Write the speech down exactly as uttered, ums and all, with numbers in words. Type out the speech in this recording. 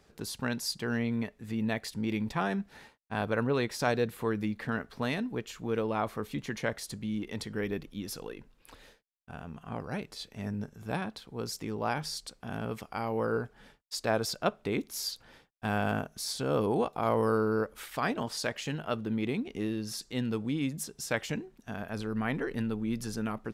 the sprints during the next meeting time. Uh, but I'm really excited for the current plan, which would allow for future checks to be integrated easily. Um, all right, and that was the last of our status updates. Uh, so our final section of the meeting is in the weeds section. Uh, as a reminder, in the weeds is an opp